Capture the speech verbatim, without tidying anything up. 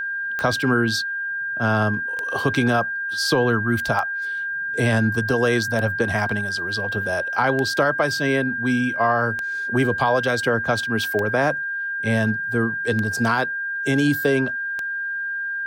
customers um, hooking up solar rooftop and the delays that have been happening as a result of that. I will start by saying we are, we've apologized to our customers for that. And the and it's not anything